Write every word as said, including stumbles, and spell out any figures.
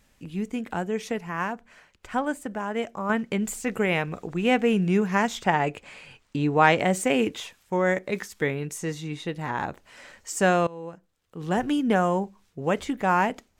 you think others should have, tell us about it on Instagram. We have a new hashtag, E Y S H, for experiences you should have. So let me know what you got